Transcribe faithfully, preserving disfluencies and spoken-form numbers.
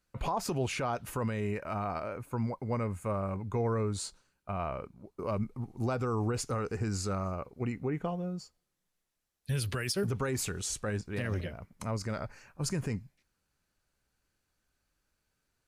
a possible shot from a uh, from one of uh, Goro's uh, um, leather wrist, uh, his uh, what do you what do you call those? His bracer, the bracers. Brace, yeah, there we go. Yeah. I was gonna I was gonna think